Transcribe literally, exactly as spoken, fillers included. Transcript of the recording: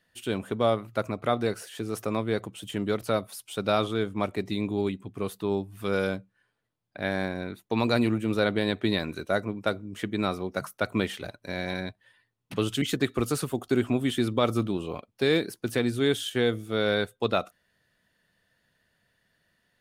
czym. Chyba tak naprawdę jak się zastanowię jako przedsiębiorca w sprzedaży, w marketingu i po prostu w, w pomaganiu ludziom zarabiania pieniędzy, tak? No, tak bym siebie nazwał, tak, tak myślę. Bo rzeczywiście tych procesów, o których mówisz, jest bardzo dużo. Ty specjalizujesz się w, w podatkach.